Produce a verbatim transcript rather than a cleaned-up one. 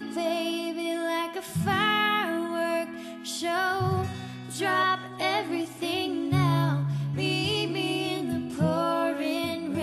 baby, like a firework show. Drop everything now.